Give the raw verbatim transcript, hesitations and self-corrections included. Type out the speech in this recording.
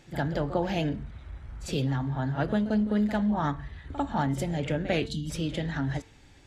感到高興。前南韓海軍軍官金話，北韓正係準備二次進行核